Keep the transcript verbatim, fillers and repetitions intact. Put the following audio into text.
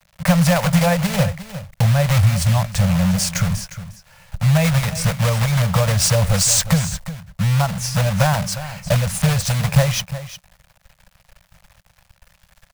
comes out with the idea. Or maybe he's not telling them this truth. Maybe it's that Rowena got herself a scoop months in advance, and the first indication